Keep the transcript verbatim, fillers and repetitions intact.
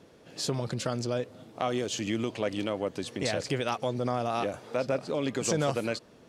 Someone can translate. Oh, yeah, so you look like you know what has been yeah, said. Yeah, let's give it that one, deny like that. Yeah, that, that only goes it's on enough. For the next...